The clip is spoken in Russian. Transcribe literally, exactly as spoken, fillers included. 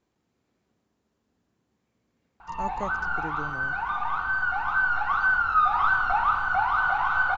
А как ты придумала?